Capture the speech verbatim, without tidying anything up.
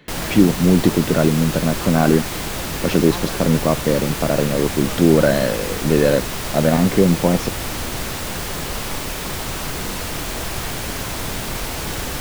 più multiculturali e internazionali, ho scelto di spostarmi qua per imparare nuove culture, vedere, avere anche un po' essere